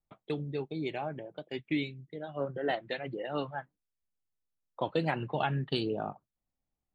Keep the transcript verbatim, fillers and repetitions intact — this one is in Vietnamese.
tập trung vô cái gì đó để có thể chuyên cái đó hơn để làm cho nó dễ hơn anh. Còn cái ngành của anh thì ờ,